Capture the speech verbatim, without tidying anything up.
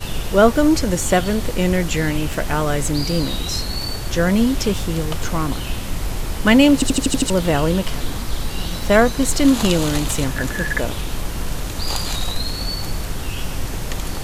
Welcome to the seventh inner journey for allies and demons. Journey to heal trauma. My name is LaValle McKenna, therapist and healer in San Francisco.